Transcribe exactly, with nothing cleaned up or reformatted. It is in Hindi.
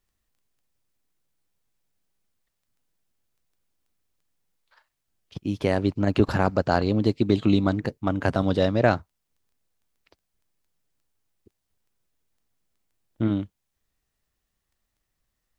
ठीक है, अब इतना क्यों खराब बता रही है मुझे कि बिल्कुल ही मन मन खत्म हो जाए मेरा। हम्म।